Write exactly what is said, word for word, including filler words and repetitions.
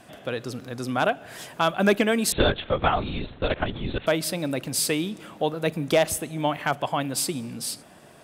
but it doesn't, it doesn't matter. Um, and they can only search for values that are kind of user-facing, and they can see, or that they can guess that you might have behind the scenes.